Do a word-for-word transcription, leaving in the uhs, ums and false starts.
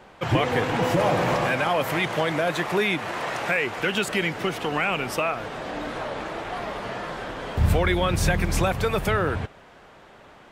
The bucket. And now a three-point Magic lead. Hey, they're just getting pushed around inside. forty-one seconds left in the third.